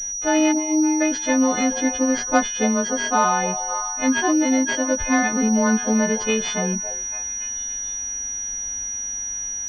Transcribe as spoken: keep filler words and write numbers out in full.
Diane Ray's general answer to this question was a sigh, and ten minutes of apparently mournful meditation.